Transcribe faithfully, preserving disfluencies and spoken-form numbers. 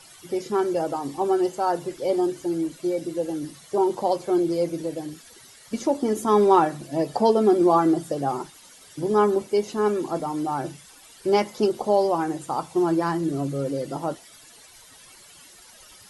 muhteşem bir adam. Ama mesela Duke Ellington diyebilirim, John Coltrane diyebilirim. Birçok insan var. Coleman var mesela. Bunlar muhteşem adamlar. Nat King Cole var mesela. Aklıma gelmiyor böyle daha